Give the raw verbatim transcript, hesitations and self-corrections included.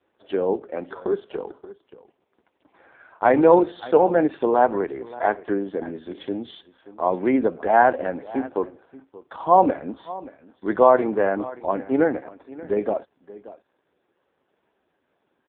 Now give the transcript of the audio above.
Job and curse Job. I know so many celebrities, actors, and musicians uh, read the bad and hateful comments regarding them on internet. They got